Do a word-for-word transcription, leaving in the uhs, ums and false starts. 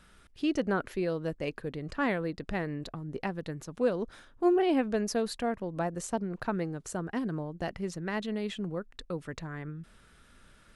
He did not feel that they could entirely depend on the evidence of Will, who may have been so startled by the sudden coming of some animal that his imagination worked overtime.